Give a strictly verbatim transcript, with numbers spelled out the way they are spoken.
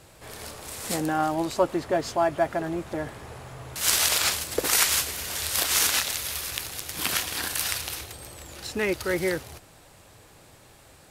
And uh, we'll just let these guys slide back underneath there. Snake right here.